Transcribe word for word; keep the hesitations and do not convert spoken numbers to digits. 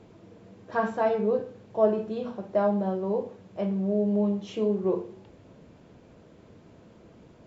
Kasai Road Quality Hotel Marlow and Woo Mon Chew Road